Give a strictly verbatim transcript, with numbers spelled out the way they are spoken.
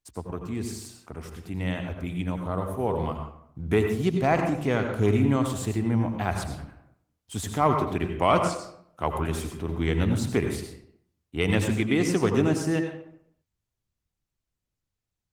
paprotys, kraštutinė apeiginio karo forma, bet ji perteikia karinio susirėmimo esmę. Susikauti turi pats, kaukolės juk turguje nenusipirksi. Jei nesugebėsi, vadinasi,